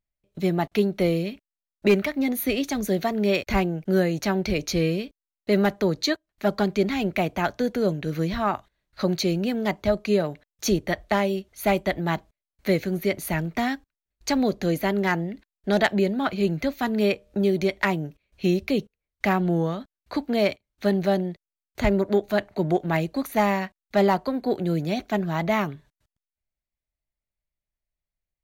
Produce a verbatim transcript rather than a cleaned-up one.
về mặt kinh tế, biến các nhân sĩ trong giới văn nghệ thành người trong thể chế, về mặt tổ chức và còn tiến hành cải tạo tư tưởng đối với họ, khống chế nghiêm ngặt theo kiểu chỉ tận tay, dai tận mặt. Về phương diện sáng tác, trong một thời gian ngắn, nó đã biến mọi hình thức văn nghệ như điện ảnh, hí kịch, ca múa, khúc nghệ, vân vân thành một bộ phận của bộ máy quốc gia và là công cụ nhồi nhét văn hóa Đảng.